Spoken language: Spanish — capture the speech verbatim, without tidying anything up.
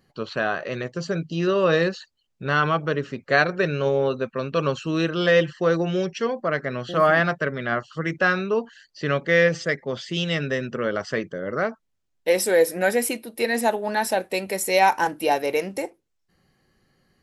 O sea, en este sentido es nada más verificar de no, de pronto no subirle el fuego mucho para que no se Ujú. vayan a terminar fritando, sino que se cocinen dentro del aceite, ¿verdad? Eso es. No sé si tú tienes alguna sartén que sea antiadherente.